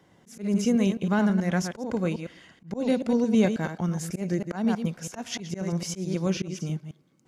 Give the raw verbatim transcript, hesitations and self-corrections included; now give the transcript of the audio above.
С Валентиной Ивановной Распоповой более полувека он исследует памятник, ставший делом всей его жизни.